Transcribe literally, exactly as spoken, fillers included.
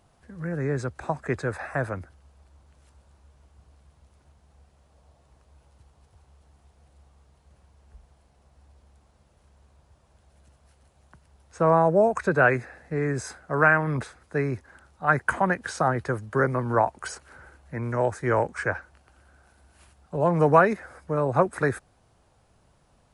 It really is a pocket of heaven. So our walk today is around the iconic site of Brimham Rocks in North Yorkshire. Along the way, we'll hopefully